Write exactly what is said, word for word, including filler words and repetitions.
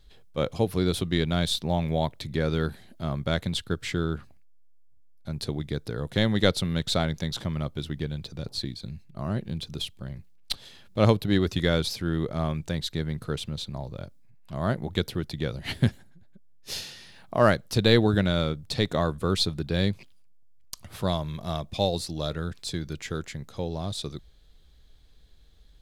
But hopefully this will be a nice long walk together um, back in Scripture until we get there, okay? And we got some exciting things coming up as we get into that season, all right, into the spring. But I hope to be with you guys through um, Thanksgiving, Christmas, and all that. All right, we'll get through it together. All right, today we're going to take our verse of the day from uh, Paul's letter to the church in Colossae. So the